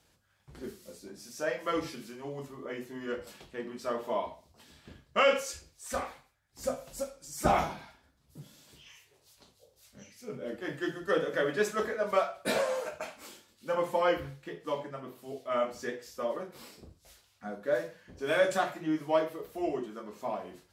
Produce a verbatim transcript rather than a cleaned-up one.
It's the same motions in all the way through your cabling so far. Sa, sa, sa, sa. Excellent. Okay, good, good, good. Okay, we just look at number number five, kick block, and number four, um, six. Start with. Okay, so they're attacking you with the right foot forward with number five.